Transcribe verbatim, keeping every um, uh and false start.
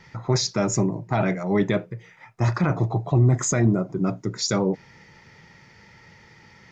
干したそのタラが置いてあって、だからこここんな臭いんだって納得した